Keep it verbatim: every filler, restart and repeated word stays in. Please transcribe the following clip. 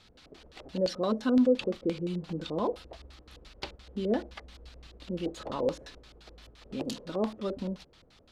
Wenn du es raus haben willst, drückt ihr hier hinten drauf. Hier. Dann geht es raus. Hier hinten drauf drücken.